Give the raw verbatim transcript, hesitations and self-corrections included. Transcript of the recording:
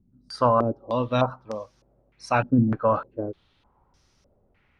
ساعتها وقت را صرف نگاه کرد.